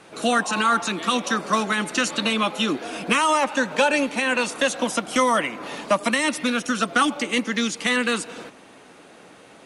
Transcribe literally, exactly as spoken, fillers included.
Courts and arts and culture programs, just to name a few. Now, after gutting Canada's fiscal security, the finance minister is about to introduce Canada's